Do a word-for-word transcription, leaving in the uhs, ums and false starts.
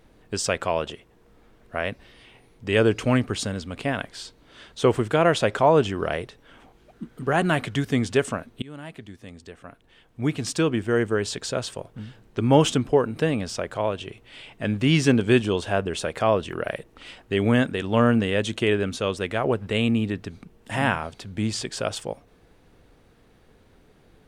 is psychology, right? The other twenty percent is mechanics. So if we've got our psychology right, Brad and I could do things different. You and I could do things different. We can still be very, very successful. Mm-hmm. The most important thing is psychology. And these individuals had their psychology right. They went, they learned, they educated themselves, they got what they needed to have to be successful.